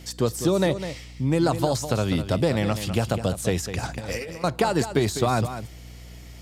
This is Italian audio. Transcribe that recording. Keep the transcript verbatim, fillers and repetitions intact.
situazione nella vostra vita. Bene, è una figata pazzesca. Non accade spesso, anzi